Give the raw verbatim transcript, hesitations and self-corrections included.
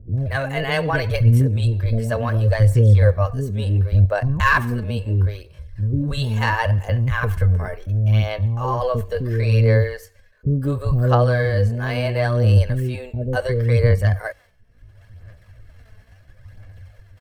And, and I want to get into the meet and greet because I want you guys to hear about this meet and greet. But after the meet and greet, we had an after party, and all of the creators, Google Colors, Nyan Ellie, and a few other creators that are